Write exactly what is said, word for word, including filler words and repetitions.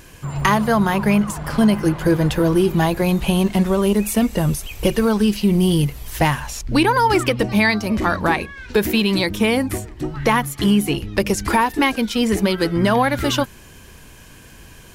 Advil Migraine is clinically proven to relieve migraine pain and related symptoms. Get the relief you need fast. We don't always get the parenting part right, but feeding your kids? That's easy, because Kraft Mac and Cheese is made with no artificial